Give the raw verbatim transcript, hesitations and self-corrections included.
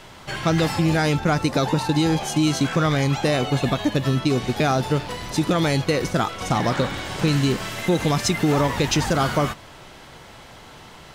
quando finirai in pratica questo D L C, sicuramente questo pacchetto aggiuntivo più che altro, sicuramente sarà sabato, quindi poco ma sicuro che ci sarà qualcosa